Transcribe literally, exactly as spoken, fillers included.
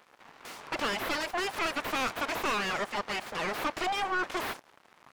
Okay, so we've moved over to, to this area of your booth now, so can you walk us